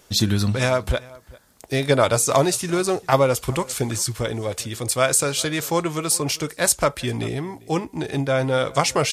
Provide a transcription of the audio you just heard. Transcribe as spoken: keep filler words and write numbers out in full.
Nicht die Lösung. Ja, genau, das ist auch nicht die Lösung, aber das Produkt finde ich super innovativ. Und zwar ist das, stell dir vor, du würdest so ein Stück Esspapier nehmen, unten in deine Waschmaschine